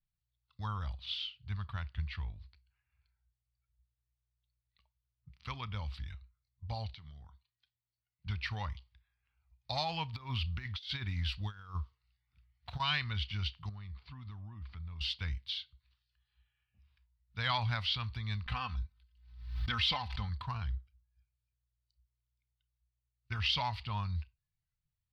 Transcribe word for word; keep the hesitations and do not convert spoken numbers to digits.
Where else? Democrat-controlled. Philadelphia, Baltimore, Detroit. All of those big cities where crime is just going through the roof in those states. They all have something in common. They're soft on crime. They're soft on